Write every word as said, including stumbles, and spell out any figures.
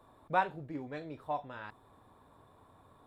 บ้านครูบิวแม่งมีคอกม้า